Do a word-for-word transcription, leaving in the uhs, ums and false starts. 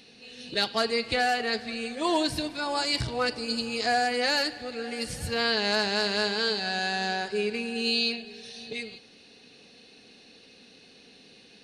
لقد كان في يوسف وإخوته آيات للسائلين